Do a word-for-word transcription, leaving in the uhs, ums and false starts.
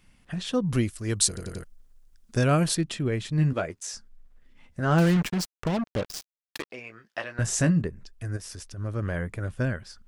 I shall briefly observe that our situation invites, and our interests prompt us to aim at an ascendant in the system of American affairs.